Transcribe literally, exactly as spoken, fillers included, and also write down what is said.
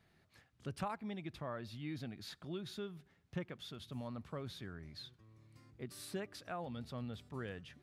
The Taka Mini guitars use an exclusive pickup system on the Pro Series. It's six elements on this bridge,